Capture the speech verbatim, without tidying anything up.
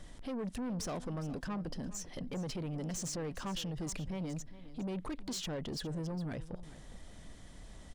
Hayward threw himself among the combatants, and imitating the necessary caution of his companions, he made quick discharges with his own rifle.